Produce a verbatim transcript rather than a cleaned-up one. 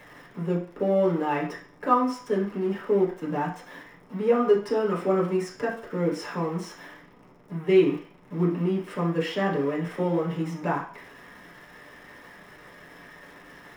The poor knight constantly hoped that, beyond the turn of one of these cutthroats' horns, they would leap from the shadow and fall on his back.